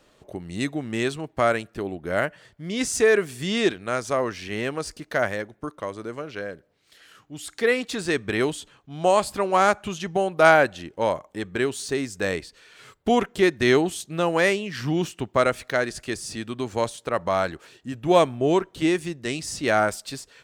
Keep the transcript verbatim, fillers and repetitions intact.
comigo mesmo para em teu lugar me servir nas algemas que carrego por causa do evangelho. Os crentes hebreus mostram atos de bondade. Ó, Hebreus seis, dez. Porque Deus não é injusto para ficar esquecido do vosso trabalho e do amor que evidenciastes